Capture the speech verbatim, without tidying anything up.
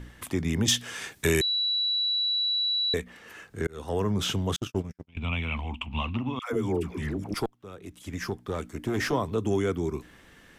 dediğimiz e, e, havanın ısınması sonucu meydana gelen hortumlardır. Bu öyle bir hortum değil. Bu çok daha etkili, çok daha kötü ve şu anda doğuya doğru